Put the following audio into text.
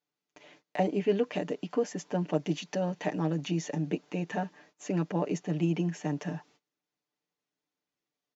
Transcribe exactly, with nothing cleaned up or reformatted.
And if you look at the ecosystem for digital technologies and big data, Singapore is the leading centre.